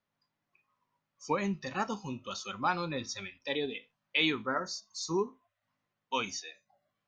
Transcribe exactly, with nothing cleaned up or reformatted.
Fue enterrado junto a su hermano en el cementerio de Auvers-sur-Oise.